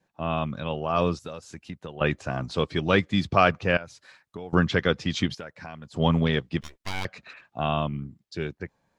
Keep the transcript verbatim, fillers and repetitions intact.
Um, it allows us to keep the lights on. So if you like these podcasts, go over and check out teach hoops dot com. It's one way of giving back um, to, to